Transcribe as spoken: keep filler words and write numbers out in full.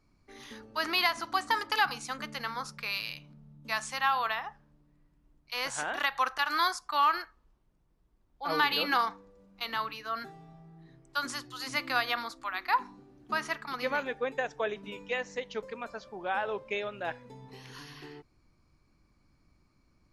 Pues mira, supuestamente la misión que tenemos que, que hacer ahora es Ajá. reportarnos con un ¿Auridón? marino en Auridón. Entonces, pues dice que vayamos por acá. Puede ser como dice. ¿Qué más me cuentas, Quality? ¿Qué has hecho? ¿Qué más has jugado? ¿Qué onda?